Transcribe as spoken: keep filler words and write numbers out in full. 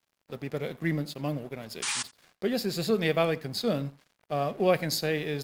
there'll be better agreements among organizations. But yes, it's certainly a valid concern. Uh, all I can say is